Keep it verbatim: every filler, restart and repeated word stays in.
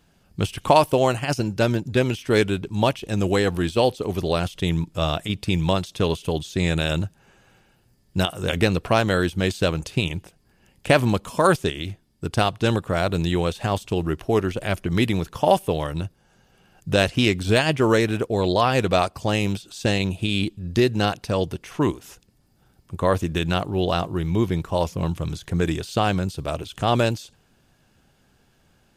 Mister Cawthorn hasn't dem- demonstrated much in the way of results over the last team, uh, eighteen months, Tillis told C N N. Now, again, the primary is May seventeenth. Kevin McCarthy, the top Democrat in the U S House, told reporters after meeting with Cawthorn that he exaggerated or lied about claims, saying he did not tell the truth. McCarthy did not rule out removing Cawthorn from his committee assignments about his comments.